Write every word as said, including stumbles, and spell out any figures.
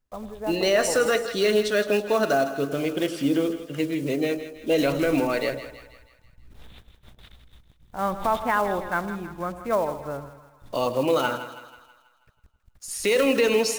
Nessa daqui a gente vai concordar, porque eu também prefiro reviver minha melhor memória. Ah, qual que é a outra, amigo? Ansiosa. Ó, vamos lá. Ser um denunciante